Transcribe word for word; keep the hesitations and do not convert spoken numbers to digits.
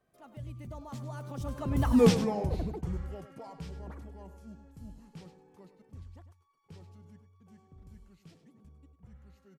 La vérité dans ma voix tranchante comme une arme blanche. Ne me prends pas pour un, pour un fou, fou. Quand je te dis que je fais